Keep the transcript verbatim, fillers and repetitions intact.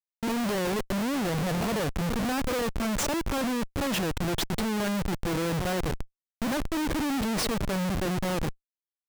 Monday, Amelia had a headache and could not go upon some party of pleasure to which the two young people were invited. Nothing could induce her friend to invite her.